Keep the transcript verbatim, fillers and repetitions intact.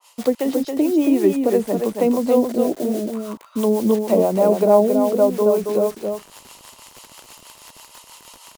Porque a gente tem níveis, por exemplo, temos o, o, o, no, no T E A, né? O grau um, o grau dois, o grau